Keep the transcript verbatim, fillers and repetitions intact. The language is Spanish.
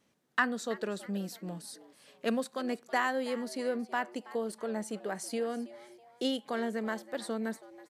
a nosotros mismos. Hemos conectado y hemos sido empáticos con la situación y con las demás personas